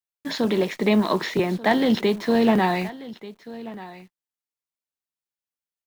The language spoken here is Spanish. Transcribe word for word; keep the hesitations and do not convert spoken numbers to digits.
sobre el extremo occidental del techo de la nave.